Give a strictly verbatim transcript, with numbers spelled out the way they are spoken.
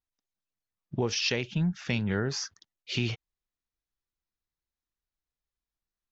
With shaking fingers, he